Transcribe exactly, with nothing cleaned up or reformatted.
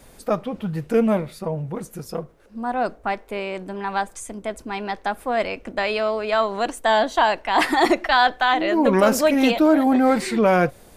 Statutul de tânăr sau în vârstă sau... Mă rog, poate dumneavoastră sunteți mai metaforic, dar eu iau vârsta așa, ca, ca atare, nu, după la scriitori uneori și la